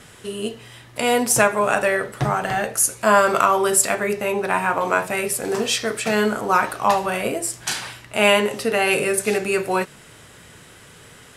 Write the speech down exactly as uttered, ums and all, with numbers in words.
and several other products. Um, I'll list everything that I have on my face in the description like always. And today is going to be a voice